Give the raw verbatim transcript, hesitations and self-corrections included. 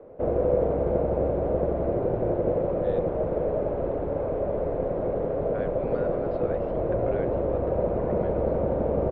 A ver, ponme a dar una suavecita para ver si puedo tomar por lo menos.